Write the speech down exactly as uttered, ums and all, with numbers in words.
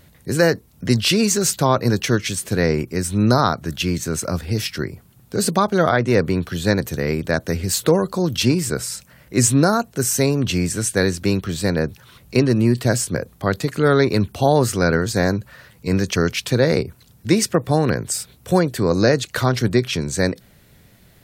is that the Jesus taught in the churches today is not the Jesus of history. There's a popular idea being presented today that the historical Jesus is not the same Jesus that is being presented in the New Testament, particularly in Paul's letters and in the church today. These proponents point to alleged contradictions and